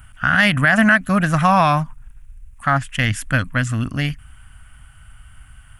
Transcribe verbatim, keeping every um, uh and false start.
I'd rather not go to the hall. Crossjay spoke resolutely.